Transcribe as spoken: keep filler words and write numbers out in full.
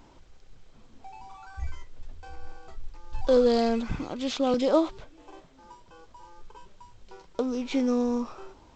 And then I'll just load it up. Original